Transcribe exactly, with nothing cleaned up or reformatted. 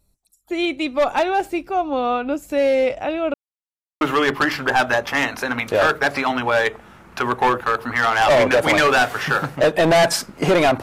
Sí, tipo, algo así como, no sé, algo... It was really appreciative to have that chance, and I mean, yeah. Kirk, that's the only way to record Kirk from here on out. Oh, we, we know that for sure. and, and that's hitting on